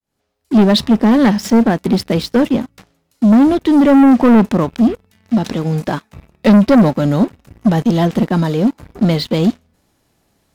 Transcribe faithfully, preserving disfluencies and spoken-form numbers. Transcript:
Li va explicar la seva trista història. «Mai no tindrem un color propi?» va preguntar. «Em temo que no», va dir l'altre camaleó, més vell.